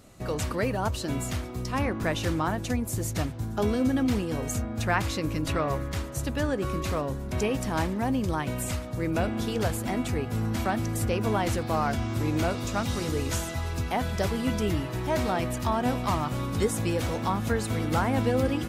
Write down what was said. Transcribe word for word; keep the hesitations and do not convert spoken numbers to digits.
Great options: tire pressure monitoring system, aluminum wheels, traction control, stability control, daytime running lights, remote keyless entry, front stabilizer bar, remote trunk release, F W D, headlights auto off. This vehicle offers reliability